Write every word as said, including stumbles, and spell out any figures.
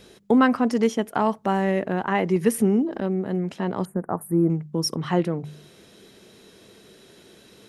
Und man konnte dich jetzt auch bei, äh, ARD Wissen, ähm, in 'nem kleinen Ausschnitt auch sehen, wo's um Haltung